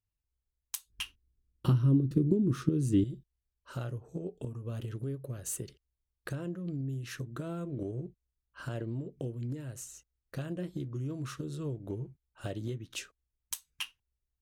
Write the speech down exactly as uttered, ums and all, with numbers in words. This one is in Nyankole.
Aha mutwe gw'omushozi hariho orubaare rwekwatsire kandi omu maisho gagwo harimu obunyaatsi kandi ahaiguru y'omushozi ogwo hariyo ebicu.